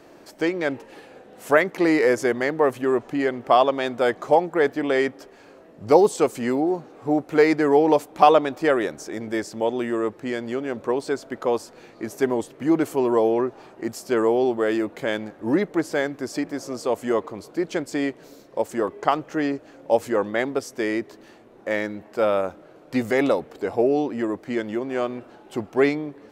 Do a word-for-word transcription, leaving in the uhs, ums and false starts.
thing. And frankly, as a member of European Parliament, I congratulate those of you who play the role of parliamentarians in this Model European Union process, because it's the most beautiful role. It's the role where you can represent the citizens of your constituency, of your country, of your member state, and uh, develop the whole European Union to bring